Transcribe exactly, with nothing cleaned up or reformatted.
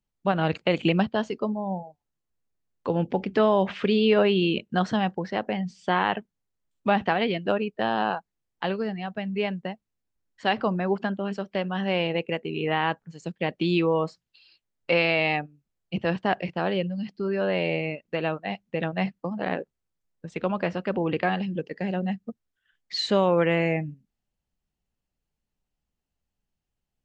Bueno, el, el clima está así como, como un poquito frío y no sé, me puse a pensar, bueno, estaba leyendo ahorita algo que tenía pendiente. Sabes cómo me gustan todos esos temas de, de creatividad, procesos creativos. Eh, estaba, esta- estaba leyendo un estudio de, de la, UNE- de la UNESCO, de la- así como que esos que publican en las bibliotecas de la UNESCO, sobre,